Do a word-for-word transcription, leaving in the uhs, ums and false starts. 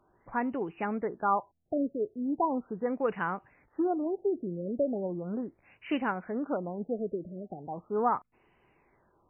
宽度相对高，但是一旦时间过长，企业连续几年都没有盈利，市场很可能就会对它感到失望。